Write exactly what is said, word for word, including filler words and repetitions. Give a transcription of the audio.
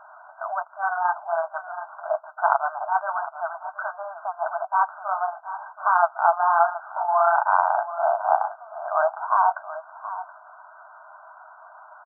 with the, the, the, the problem. In other words, there was a provision that would actually have allowed for uh, or a tax